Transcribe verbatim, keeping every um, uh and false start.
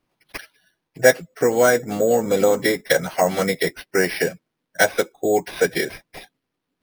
that provide more melodic and harmonic expression, as the quote suggests.